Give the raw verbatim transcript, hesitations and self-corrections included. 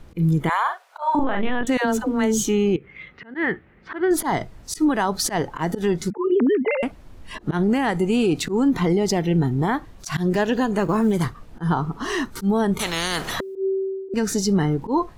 입니다. 어, 안녕하세요, 성만 씨. 저는 서른 살, 스물아홉 살 아들을 두고 있는데 막내 아들이 좋은 반려자를 만나 장가를 간다고 합니다. 부모한테는 신경 쓰지 말고